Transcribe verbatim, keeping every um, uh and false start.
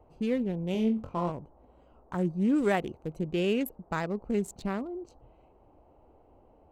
hear your name called. Are you ready for today's Bible quiz challenge?